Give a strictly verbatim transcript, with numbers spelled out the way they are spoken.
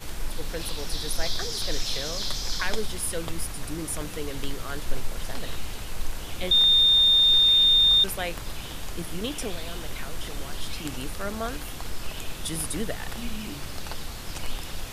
principle to just like, I'm just gonna chill. I was just so used to doing something and being on twenty-four seven. And it was like, if you need to lay on the couch and watch T V for a month, just do that.